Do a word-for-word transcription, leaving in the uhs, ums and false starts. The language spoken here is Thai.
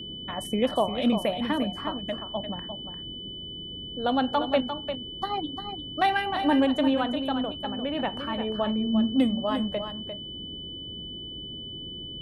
หาซื้อของไอ้หนึ่งแสนห้าหมื่นห้าหมื่นเป็นออกมาแล้วมันต้องเป็นต้องเป็นได้ได้ไม่ไม่ไม่มันมันจะมีวันที่กำหนดแต่มันไม่ได้แบบภายในวันวันหนึ่งวันเป็น